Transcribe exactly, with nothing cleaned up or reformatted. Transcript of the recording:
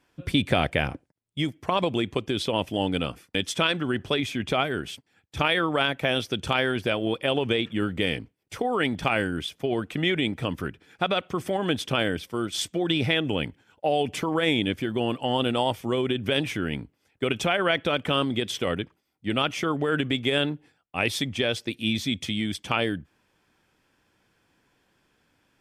Peacock app. You've probably put this off long enough. It's time to replace your tires. Tire Rack has the tires that will elevate your game. Touring tires for commuting comfort. How about performance tires for sporty handling? All-terrain if you're going on and off-road adventuring. Go to Tire Rack dot com and get started. You're not sure where to begin? I suggest the easy-to-use tire.